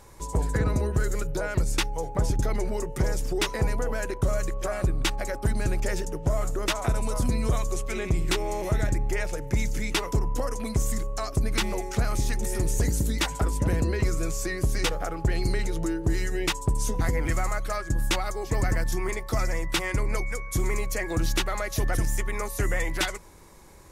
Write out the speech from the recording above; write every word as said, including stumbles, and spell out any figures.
Ain't no more regular diamonds. My shit coming with a passport. And they rap the card declining. I got three million cash at the Waldorf. I done went to New York, I'm spilling New York. I got the gas like B P. Throw the party when you see the ops, nigga. No clown shit, we see them six feet. I done spent millions in C C. I done bring millions with Riri. I can live out my closet before I go broke. I got too many cars, I ain't paying no note. Too many chain, go to sleep, I might choke. I be sipping no syrup, I ain't driving.